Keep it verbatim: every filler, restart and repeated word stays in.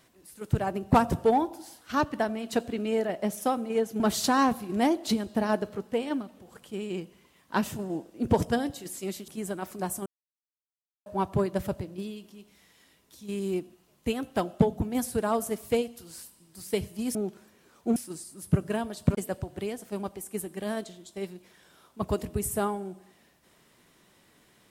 estruturada em quatro pontos. Rapidamente, a primeira é só mesmo uma chave, né, de entrada para o tema, porque acho importante, sim, a gente quis na Fundação, com o apoio da FAPEMIG, que tenta um pouco mensurar os efeitos do serviço, um dos, dos programas de prevenção da pobreza. Foi uma pesquisa grande, a gente teve uma contribuição